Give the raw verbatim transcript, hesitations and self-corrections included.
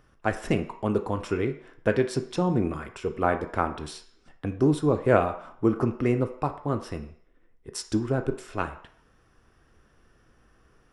"I think, on the contrary, that it's a charming night," replied the Countess, "and those who are here will complain of but one thing. It's too rapid flight."